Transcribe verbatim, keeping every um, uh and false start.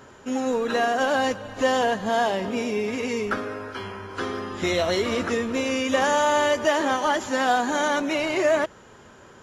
مولى التهاني في عيد ميلاده عساها مية